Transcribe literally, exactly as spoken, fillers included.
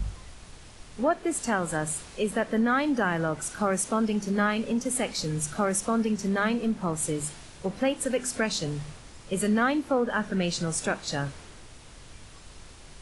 What this tells us is that the nine dialogues corresponding to nine intersections corresponding to nine impulses, or plates of expression, is a nine-fold affirmational structure.